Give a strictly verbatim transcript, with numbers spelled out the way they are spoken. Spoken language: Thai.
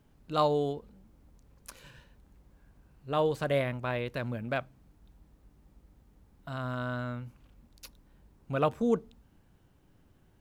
เราเราแสดงไปแต่เหมือนแบบอ่าเหมือนเราพูด